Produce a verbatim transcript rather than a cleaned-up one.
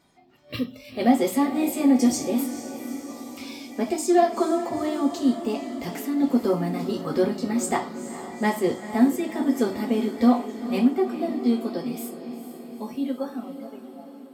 まずさんねん生の女子です。私はこの講演を聞いてたくさんのことを学び驚きました。まず炭水化物を食べると眠たくなるということです。お昼ご飯を食べる